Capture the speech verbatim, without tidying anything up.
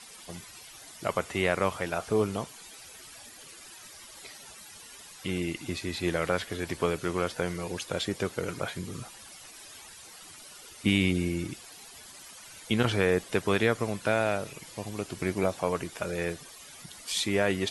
la pastilla roja y la azul, ¿no? Y, y sí, sí, la verdad es que ese tipo de películas también me gusta, así tengo que verlas sin duda. Y, y no sé, te podría preguntar, por ejemplo, tu película favorita, de si hay